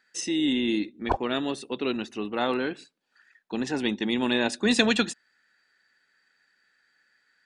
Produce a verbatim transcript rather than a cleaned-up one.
Si mejoramos otro de nuestros brawlers con esas veinte mil monedas. Cuídense mucho que